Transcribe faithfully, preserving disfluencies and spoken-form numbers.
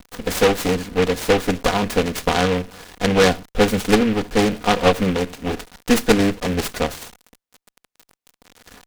associated with a social downturn and spiral, and where persons living with pain are often met with disbelief and mistrust.